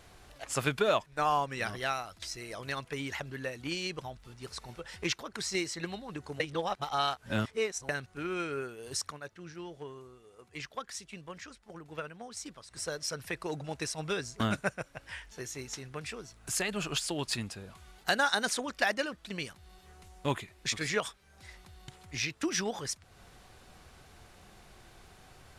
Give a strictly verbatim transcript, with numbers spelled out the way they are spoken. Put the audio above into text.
Ça fait peur. Non, mais il n'y a rien. Tu sais, on est un pays, alhamdoulilah, libre, on peut dire ce qu'on peut. Et je crois que c'est le moment de commencer. Et c'est un peu ce qu'on a toujours. Euh, et je crois que c'est une bonne chose pour le gouvernement aussi, parce que ça, ça ne fait qu'augmenter son buzz. c'est une bonne chose. Saïd, واش صوتي انت؟ انا انا صوتت العداله والتنميه. اوكي. Je te jure, j'ai toujours